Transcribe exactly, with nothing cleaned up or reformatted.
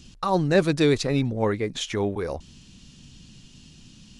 I'll never do it anymore against your will.